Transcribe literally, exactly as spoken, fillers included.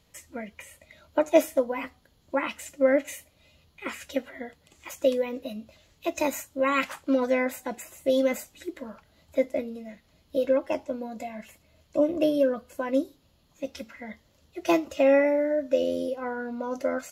Waxworks. What is the wax Waxworks? asked Kipper as they went in. It has waxed models of famous people, said Alina. They look at the models. Don't they look funny? said Kipper. You can tell they are models